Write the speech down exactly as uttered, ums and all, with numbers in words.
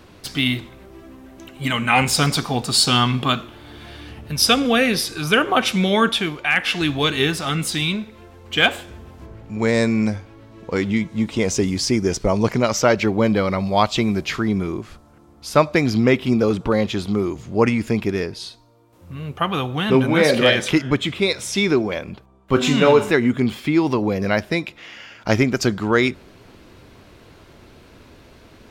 be, you know, nonsensical to some, but in some ways, is there much more to actually what is unseen? Jeff? When, well, you, you can't say you see this, but I'm looking outside your window and I'm watching the tree move. Something's making those branches move. What do you think it is? Mm, probably the wind. The in wind, this case. Right? But you can't see the wind. But you mm. know it's there. You can feel the wind, and I think, I think that's a great